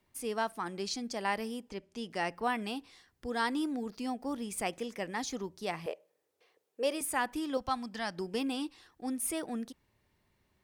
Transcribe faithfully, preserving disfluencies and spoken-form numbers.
सेवा फाउंडेशन चला रही तृप्ति गायकवाड़ ने पुरानी मूर्तियों को रिसाइकिल करना शुरू किया है। मेरे साथी लोपामुद्रा दुबे ने उनसे उनकी